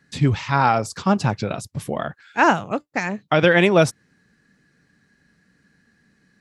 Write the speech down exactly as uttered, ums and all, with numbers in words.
who has contacted us before. Oh, okay. Are there any listeners